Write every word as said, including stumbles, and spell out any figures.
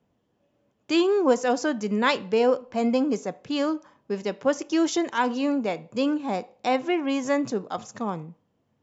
Ding was also denied bail pending his appeal, with the prosecution arguing that Ding had every reason to abscond